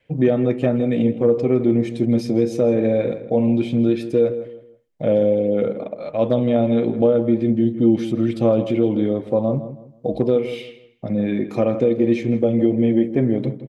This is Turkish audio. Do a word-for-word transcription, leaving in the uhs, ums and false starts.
Bir anda kendini imparatora dönüştürmesi vesaire. Onun dışında işte e, adam yani bayağı bildiğim büyük bir uyuşturucu taciri oluyor falan. O kadar hani karakter gelişimini ben görmeyi beklemiyordum.